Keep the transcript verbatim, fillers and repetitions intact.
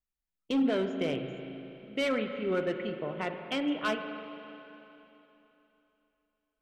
In those days, very few of the people had any idea